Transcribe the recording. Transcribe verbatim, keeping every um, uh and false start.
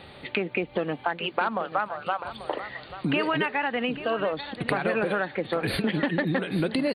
Es que, es que esto no está aquí. Vamos, vamos, vamos. Qué buena cara tenéis todos, claro, para hacer las horas que son. No, no, tiene,